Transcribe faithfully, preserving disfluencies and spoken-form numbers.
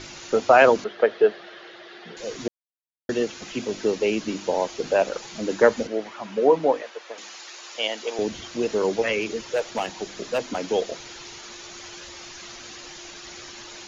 societal perspective, the better it is for people to evade these laws, the better. And the government will become more and more impotent, and it will just wither away. That's my hope. That's my goal.